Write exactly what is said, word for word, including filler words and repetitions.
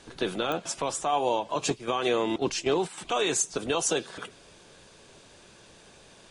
Aktywne, sprostało oczekiwaniom uczniów. To jest wniosek,